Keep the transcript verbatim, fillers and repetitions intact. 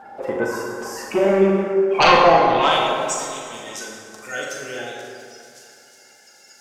Okay, this scary, horrible line is a great reality.